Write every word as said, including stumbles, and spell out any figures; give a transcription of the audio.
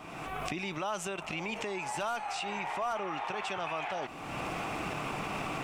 Filip Lazar trimite exact și farul trece în avantaj.